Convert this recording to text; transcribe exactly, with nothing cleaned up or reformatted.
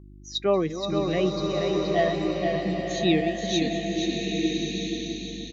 Stories related to